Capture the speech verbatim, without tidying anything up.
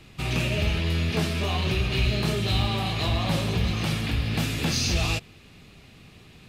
falling in love.